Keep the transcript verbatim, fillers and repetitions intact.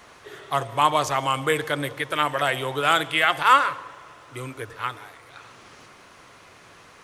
और बाबा साहब आम्बेडकर ने कितना बड़ा योगदान किया था ये उनके ध्यान आए।